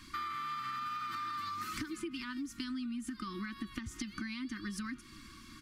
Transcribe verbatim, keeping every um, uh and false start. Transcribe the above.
Come see the Addams Family musical. We're at the Festive Grand at Resorts.